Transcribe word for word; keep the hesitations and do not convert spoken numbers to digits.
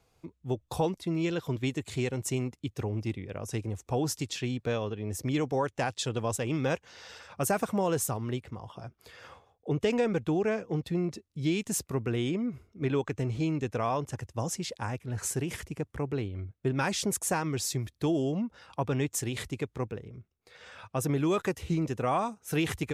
die kontinuierlich und wiederkehrend sind, in die Runde rühren. Also irgendwie auf Post-it schreiben oder in ein Miroboard touchen oder was auch immer. Also einfach mal eine Sammlung machen. Und dann gehen wir durch und tun jedes Problem, wir schauen dann hinten dran und sagen, was ist eigentlich das richtige Problem? Weil meistens sehen wir das Symptom, aber nicht das richtige Problem. Also wir schauen hinten dran, das richtige